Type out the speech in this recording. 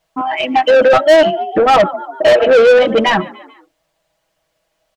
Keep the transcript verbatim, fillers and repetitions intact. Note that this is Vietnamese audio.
Em đang yêu đương ấy, đúng không? Thế người yêu em thế nào?